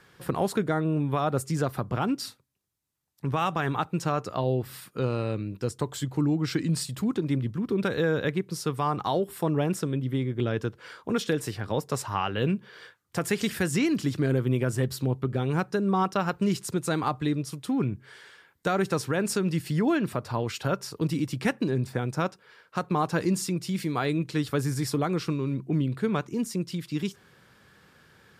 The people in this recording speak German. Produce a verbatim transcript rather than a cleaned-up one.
davon ausgegangen war, dass dieser verbrannt war beim Attentat auf ähm, das Toxikologische Institut, in dem die Blutergebnisse waren, auch von Ransom in die Wege geleitet. Und es stellt sich heraus, dass Harlan tatsächlich versehentlich mehr oder weniger Selbstmord begangen hat, denn Martha hat nichts mit seinem Ableben zu tun. Dadurch, dass Ransom die Fiolen vertauscht hat und die Etiketten entfernt hat, hat Martha instinktiv ihm eigentlich, weil sie sich so lange schon um, um ihn kümmert, instinktiv die richtige